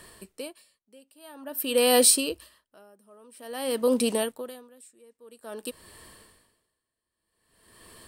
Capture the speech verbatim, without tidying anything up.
দেখতে দেখে আমরা ফিরে আসি ধর্মশালায় এবং ডিনার করে আমরা শুয়ে পড়ি, কারণ কি